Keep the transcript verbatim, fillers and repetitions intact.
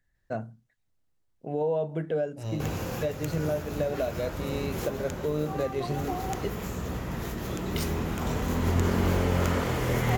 था। वो अब ट्वेल्थ की ग्रेजुएशन लेवल आ गया कि कल रात को ग्रेजुएशन